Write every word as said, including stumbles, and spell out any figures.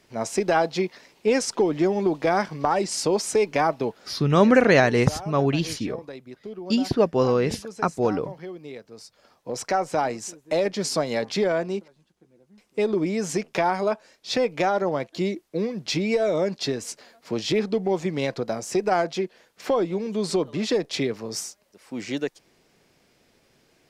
Na cidade, escolheu um lugar mais sossegado. Su nombre real es Mauricio y su apodo es Apolo. Os casais Edson e Adiane, Heloísa e Carla chegaram aqui um dia antes. Fugir do movimento da cidade foi um dos objetivos. Fugir daqui.